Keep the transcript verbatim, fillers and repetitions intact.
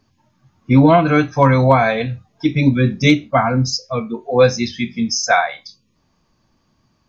He wandered for a while, keeping the date palms of the oasis within sight.